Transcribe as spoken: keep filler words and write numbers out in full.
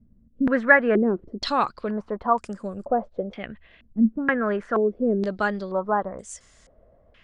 He was ready enough to talk when Mister Tulkinghorn questioned him, and finally sold him the bundle of letters.